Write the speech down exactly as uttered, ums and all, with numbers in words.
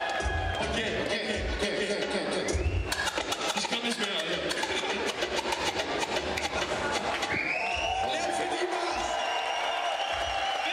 Okay, okay, okay, okay, okay, okay. Ich kann nicht mehr, ja.